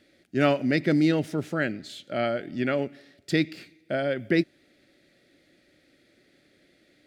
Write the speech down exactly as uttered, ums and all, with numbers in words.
You know, make a meal for friends. Uh, you know, take, uh, bake